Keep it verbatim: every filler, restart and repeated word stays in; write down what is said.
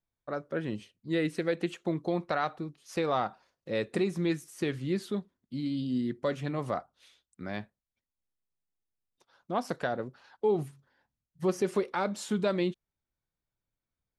Prato pra gente. E aí você vai ter, tipo, um contrato, sei lá, é, três meses de serviço e pode renovar, né? Nossa, cara, ou você foi absurdamente